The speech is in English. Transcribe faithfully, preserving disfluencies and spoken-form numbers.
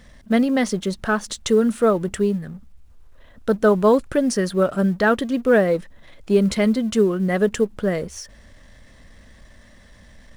Many messages passed to and fro between them. But though both princes were undoubtedly brave, the intended duel never took place.